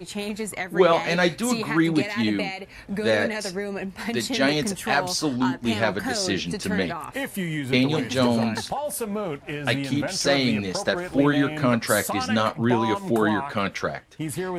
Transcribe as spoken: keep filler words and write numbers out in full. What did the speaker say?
changes every well, day. Well, and I do so agree you with you bed, go that to another room and punch the Giants the control, absolutely uh, have a decision to, to make. If you use Daniel Jones, is I keep saying this, that four-year contract is not really a four-year contract. He's here with